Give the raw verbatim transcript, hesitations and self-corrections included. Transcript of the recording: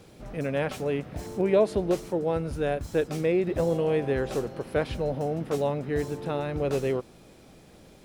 Internationally, we also looked for ones that, that made Illinois their sort of professional home for long periods of time, whether they were